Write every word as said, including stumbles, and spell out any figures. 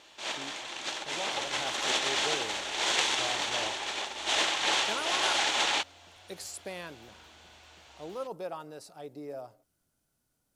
The robot has to obey God's law. And I want to expand a little bit on this idea